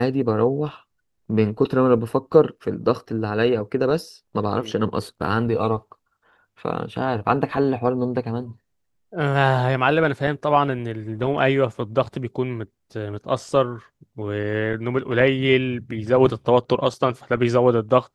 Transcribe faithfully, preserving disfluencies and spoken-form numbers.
عادي بروح من كتر ما انا بفكر في الضغط اللي عليا او كده، بس ما بعرفش انام اصلا، بقى عندي ارق. فمش عارف عندك حل لحوار النوم ده كمان؟ آه يا معلم، انا فاهم طبعا ان النوم ايوه في الضغط بيكون مت متاثر، والنوم القليل بيزود التوتر اصلا، فده بيزود الضغط.